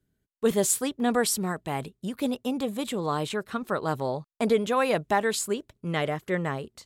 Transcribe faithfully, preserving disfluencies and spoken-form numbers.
With a Sleep Number Smart Bed, you can individualize your comfort level and enjoy a better sleep night after night.